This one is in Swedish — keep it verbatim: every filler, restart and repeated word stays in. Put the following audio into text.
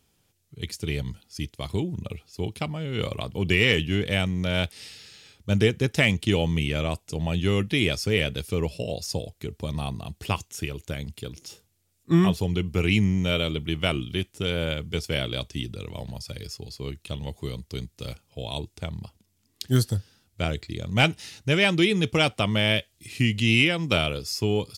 extremsituationer. Så kan man ju göra. Och det är ju en... Men det, det tänker jag mer att om man gör det så är det för att ha saker på en annan plats helt enkelt. Mm. Alltså om det brinner eller blir väldigt eh, besvärliga tider, vad man säger så, så kan det vara skönt att inte ha allt hemma. Just det. Verkligen. Men när vi ändå är inne på detta med hygien där, så